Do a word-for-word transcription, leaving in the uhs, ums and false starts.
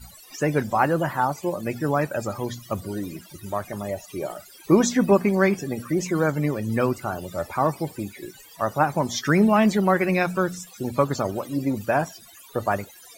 Say goodbye to the hassle and make your life as a host a breeze with Mark M I S T R. Boost your booking rates and increase your revenue in no time with our powerful features. Our platform streamlines your marketing efforts so you can focus on what you do best, providing